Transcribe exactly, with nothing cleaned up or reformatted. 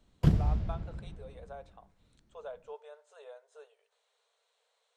拉班克黑德也在场，坐在桌边自言自语。